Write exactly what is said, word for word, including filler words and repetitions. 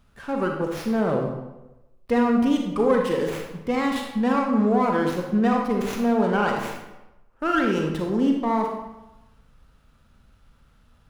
covered with snow. Down deep gorges dashed mountain waters of melting snow and ice, hurrying to leap off